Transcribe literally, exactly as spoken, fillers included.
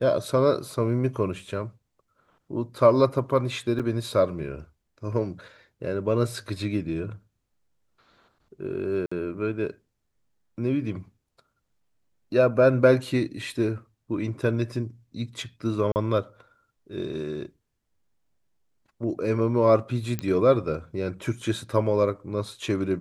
Ya sana samimi konuşacağım. Bu tarla tapan işleri beni sarmıyor. Tamam mı? Yani bana sıkıcı geliyor. Ee, böyle ne bileyim. Ya ben belki işte bu internetin ilk çıktığı zamanlar ee, bu MMORPG diyorlar da yani Türkçesi tam olarak nasıl